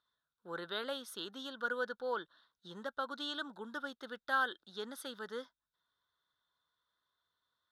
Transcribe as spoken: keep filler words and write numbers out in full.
ஒருவேளை செய்தியில் வருவது போல் இந்த பகுதியிலும் குண்டு வைத்து விட்டால் என்ன செய்வது?